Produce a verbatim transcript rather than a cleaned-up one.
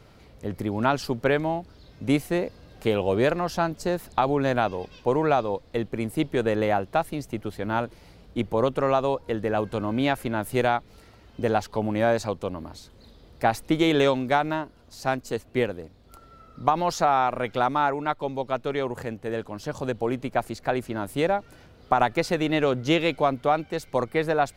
El Tribunal Supremo dice que el gobierno Sánchez ha vulnerado, por un lado, el principio de lealtad institucional y, por otro lado, el de la autonomía financiera de las comunidades autónomas. Castilla y León gana, Sánchez pierde. Vamos a reclamar una convocatoria urgente del Consejo de Política Fiscal y Financiera para que ese dinero llegue cuanto antes, porque es de las